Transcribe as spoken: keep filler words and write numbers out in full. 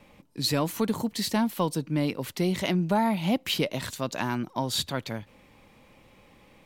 Zelf voor de groep te staan, valt het mee of tegen? En waar heb je echt wat aan als starter?